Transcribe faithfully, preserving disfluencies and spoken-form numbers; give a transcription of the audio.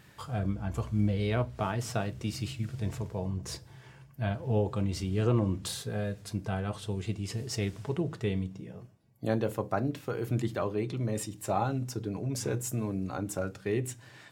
ähm, einfach mehr Buy-Side, die sich über den Verband äh, organisieren und äh, zum Teil auch solche, die selber Produkte emittieren. Ja, und der Verband veröffentlicht auch regelmäßig Zahlen zu den Umsätzen und Anzahl Trades.